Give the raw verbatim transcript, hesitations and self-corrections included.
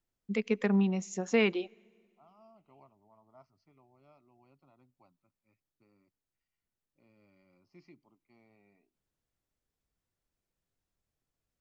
de que termines esa serie. Ah, qué bueno, qué bueno, gracias. Sí, lo voy a, lo voy a tener en cuenta. Este, eh, sí, sí, porque